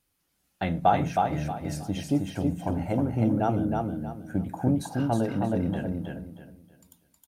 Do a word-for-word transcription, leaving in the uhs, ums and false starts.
Ein Beispiel ist die Stiftung von Henry Nannen für die Kunsthalle in Linden.